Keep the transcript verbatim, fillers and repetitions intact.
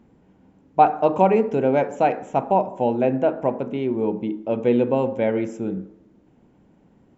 but according to the website support for landed property will be available very soon